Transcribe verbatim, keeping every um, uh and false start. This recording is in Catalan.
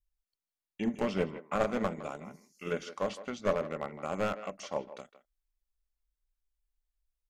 Imposem a la demandant les costes de la demandada absolta.